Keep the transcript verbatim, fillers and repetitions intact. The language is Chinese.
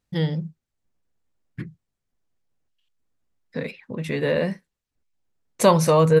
嗯，对，我觉得这种时候真